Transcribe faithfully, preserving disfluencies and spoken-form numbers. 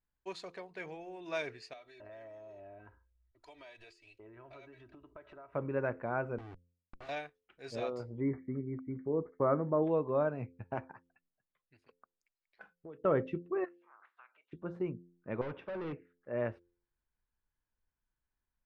Pô, só que é um terror leve, sabe? Meio É. comédia, assim. Eles vão Ela é fazer bem. de tudo pra tirar a família da casa. É, exato. Eu vi sim, vi sim. Pô, tu foi lá no baú agora, hein? Pô, então, é tipo esse. Tipo assim, é igual eu te falei. É,